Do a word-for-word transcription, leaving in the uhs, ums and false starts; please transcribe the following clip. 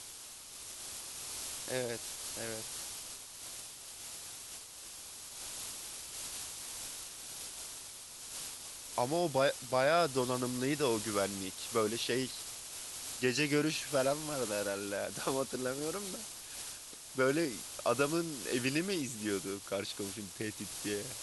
Evet, evet. Ama o bay- bayağı donanımlıydı o güvenlik. Böyle şey, gece görüş falan vardı herhalde. Tam hatırlamıyorum da. Böyle adamın evini mi izliyordu karşı komşunun tehdit diye.